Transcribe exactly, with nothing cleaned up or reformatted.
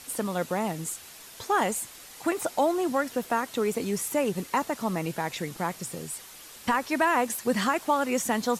similar brands. Plus, Quince only works with factories that use safe and ethical manufacturing practices. Pack your bags with high-quality essentials